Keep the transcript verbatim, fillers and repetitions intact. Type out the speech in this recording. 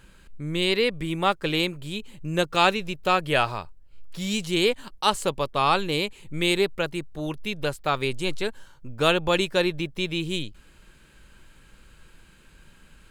मेरे बीमा क्लेम गी नकारी दित्ता गेआ हा की जे अस्पताल ने मेरे प्रतिपूर्ति दस्तावेजें च गड़बड़ी करी दित्ती दी ही।